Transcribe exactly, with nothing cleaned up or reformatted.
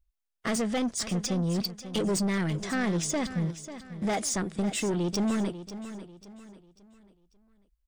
As events continued, it was now entirely certain that something truly demonic